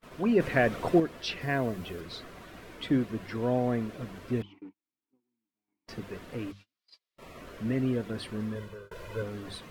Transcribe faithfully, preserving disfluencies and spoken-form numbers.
we have had court challenges to the drawing of Disney to the eighties. Many of us remember those